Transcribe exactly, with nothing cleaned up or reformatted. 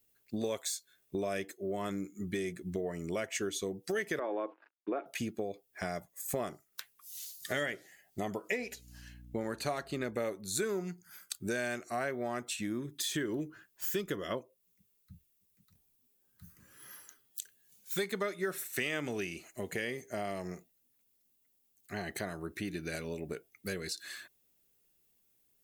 looks like one big boring lecture. So break it all up. Let people have fun. All right. Number eight, when we're talking about Zoom, then I want you to think about think about your family. Okay. Um, I kind of repeated that a little bit. Anyways,